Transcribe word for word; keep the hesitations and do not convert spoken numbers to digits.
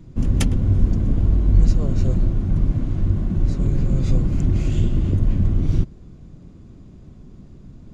そうそうそうそうそう